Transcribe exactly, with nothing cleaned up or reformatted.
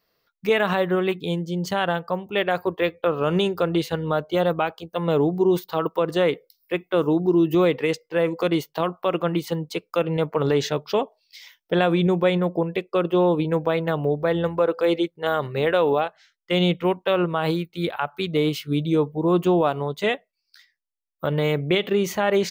ગેર hydraulic engine સારા complete આખું tractor running કન્ડિશનમાં અત્યારે, બાકી તમે રૂબરૂ સ્થળ પર જઈ ટ્રેક્ટર રૂબરૂ જોઈ ટેસ્ટ ડ્રાઈવ કરી સ્થળ પર કન્ડિશન ચેક કરીને પણ લઈ શકશો. પહેલાં વિનુભાઈનો કોન્ટેક કરજો. વિનુભાઈના મોબાઈલ નંબર કઈ રીતના મેળવવા તેની ટોટલ માહિતી આપી દઈશ. વિડીયો પૂરો જોવાનો છે. અને બેટરી સારી